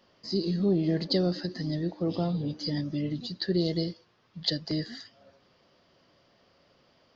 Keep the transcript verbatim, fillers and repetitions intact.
si ihuriro ry abafatanyabikorwa mu iterambere ry uturere jadf